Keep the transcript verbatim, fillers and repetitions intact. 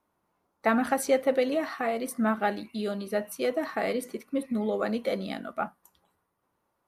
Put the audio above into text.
დამახასიათებელია ჰაერის მაღალი იონიზაცია და ჰაერის თითქმის ნულოვანი ტენიანობა.